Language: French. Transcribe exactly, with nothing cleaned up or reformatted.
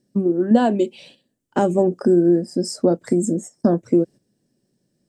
on a, mais avant que ce soit prise, enfin pris au